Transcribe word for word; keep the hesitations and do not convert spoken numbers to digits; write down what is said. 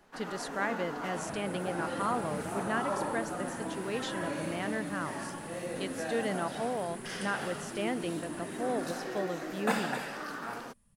To describe it as standing in a hollow would not express the situation of the manor house. It stood in a hole, notwithstanding that the hole was full of beauty.